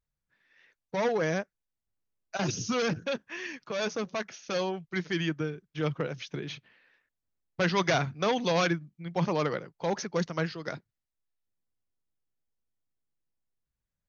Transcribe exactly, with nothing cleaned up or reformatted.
Qual é a sua, qual é a sua facção preferida de Warcraft três? Pra jogar, não lore, não importa lore agora. Qual que você gosta mais de jogar?